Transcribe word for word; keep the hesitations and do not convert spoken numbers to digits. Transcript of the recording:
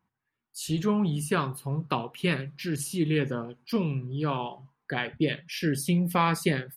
其中一项从导片至系列的重要改变是新发现